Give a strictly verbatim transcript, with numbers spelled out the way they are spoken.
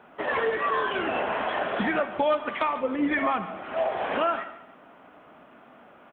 You see the boys, I can't believe it, man. Huh?